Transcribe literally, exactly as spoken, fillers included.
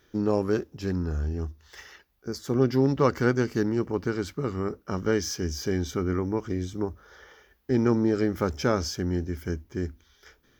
nove gennaio. Sono giunto a credere che il mio potere superiore avesse il senso dell'umorismo e non mi rinfacciasse i miei difetti.